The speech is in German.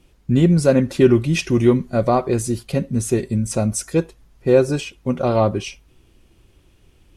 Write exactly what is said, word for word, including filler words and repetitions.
Neben seinem Theologiestudium erwarb er sich Kenntnisse in Sanskrit, Persisch und Arabisch.